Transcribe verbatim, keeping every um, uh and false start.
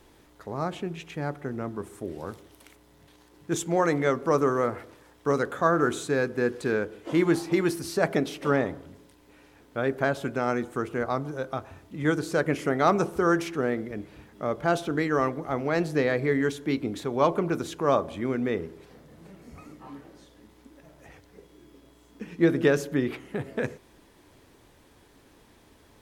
Colossians chapter number four. This morning, uh, Brother uh, Brother Carter said that uh, he was he was the second string. Right, Pastor Donnie's first string. I'm, uh, you're the second string. I'm the third string. And uh, Pastor Meter, on, on Wednesday, I hear you're speaking. So welcome to the Scrubs, you and me. You're the guest speaker.